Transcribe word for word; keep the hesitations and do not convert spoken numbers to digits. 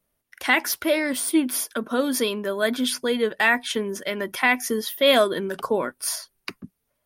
Taxpayer suits opposing the legislative actions and the taxes failed in the courts.